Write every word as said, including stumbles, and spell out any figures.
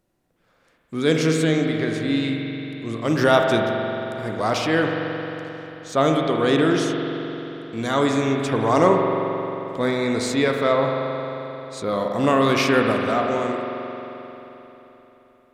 It was interesting because he was undrafted, I think, last year, signed with the Raiders, and now he's in Toronto, playing in the C F L, so I'm not really sure about that one.